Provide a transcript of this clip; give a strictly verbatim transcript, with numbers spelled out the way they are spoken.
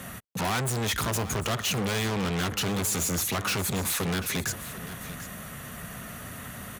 wahnsinnig krasser Production Value. Man merkt schon, dass das das Flaggschiff noch von Netflix